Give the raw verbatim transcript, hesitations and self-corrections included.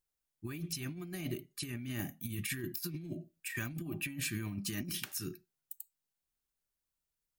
为节目内的界面以至字幕全部均使用简体字。